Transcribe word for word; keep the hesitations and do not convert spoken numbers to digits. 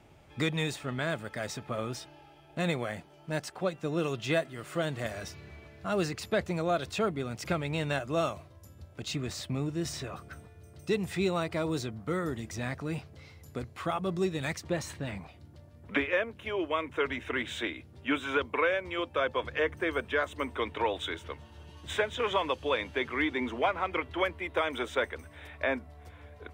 Good news for Maverick, I suppose. Anyway, that's quite the little jet your friend has. I was expecting a lot of turbulence coming in that low, but she was smooth as silk. Didn't feel like I was a bird exactly, but probably the next best thing. The M Q one thirty-three C uses a brand new type of active adjustment control system. Sensors on the plane take readings one hundred twenty times a second, and